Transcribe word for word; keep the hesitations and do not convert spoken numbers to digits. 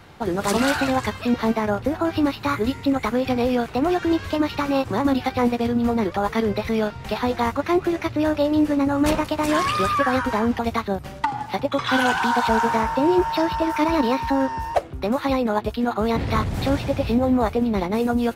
おるのがお前それは確信犯だろ。通報しました。グリッチの類じゃねえよ。でもよく見つけましたね。まあマリサちゃんレベルにもなるとわかるんですよ。気配が。互換フル活用ゲーミングなのお前だけだよ。よし手早くダウン取れたぞ。さてこっからはスピード勝負だ。全員負傷してるからやりやすそう。でも早いのは敵の方やった。負傷してて心音も当てにならないのによ